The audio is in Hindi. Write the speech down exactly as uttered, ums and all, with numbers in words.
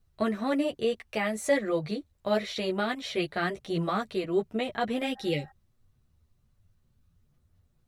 उन्होंने एक कैंसर रोगी और श्रीमान श्रीकांत की मां के रूप में अभिनय किया।